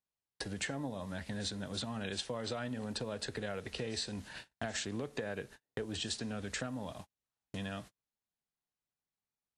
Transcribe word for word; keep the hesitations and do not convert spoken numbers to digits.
to the tremolo mechanism that was on it. As far as I knew, until I took it out of the case and actually looked at it, it was just another tremolo, you know.